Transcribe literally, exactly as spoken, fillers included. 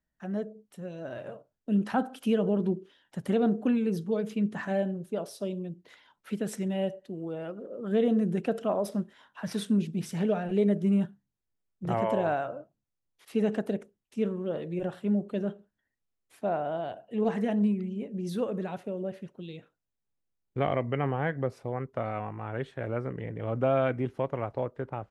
امتحانات آه، الامتحانات كتيرة برضو. تقريبا كل اسبوع في امتحان وفي اساينمنت وفي تسليمات، وغير ان الدكاترة اصلا حاسسهم مش بيسهلوا علينا الدنيا. اه. دكاترة في دكاترة كتير بيرخموا كده، فالواحد يعني بي- بيزوق بالعافية والله في الكلية. لا ربنا معاك، بس هو انت معلش، يا لازم يعني، هو ده دي الفترة اللي هتقعد تتعب